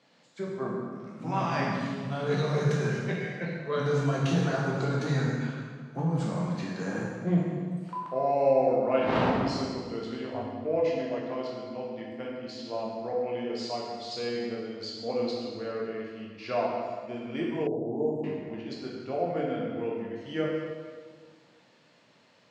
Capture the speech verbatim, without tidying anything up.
super fly. Now they go like this. Why does my kid have the thirteen? What was wrong with you, Dad? Hmm. Alright, listen to this video. Unfortunately, Mike Tyson did not defend Islam properly, aside from saying that it is modest to wear a hijab. The liberal worldview, which is the dominant worldview here,